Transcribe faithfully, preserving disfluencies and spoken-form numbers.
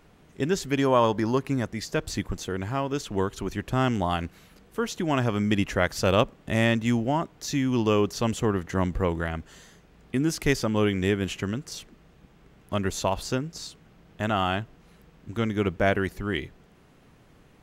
In this video, I will be looking at the step sequencer and how this works with your timeline. First, you want to have a MIDI track set up, and you want to load some sort of drum program. In this case, I'm loading Native Instruments. Under Soft Synths, N I, I'm going to go to Battery three.